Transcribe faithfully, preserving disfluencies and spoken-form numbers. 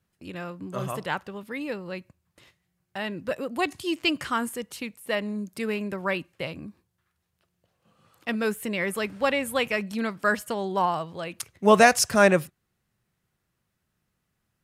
you know, most uh-huh. adaptable for you. Like, um, but what do you think constitutes then doing the right thing in most scenarios? Like, what is like a universal law of like? Well, that's kind of